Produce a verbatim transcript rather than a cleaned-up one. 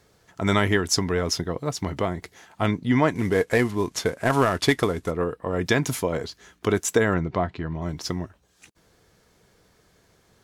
And then I hear it somebody else and go, that's my bank. And you mightn't be able to ever articulate that or, or identify it, but it's there in the back of your mind somewhere.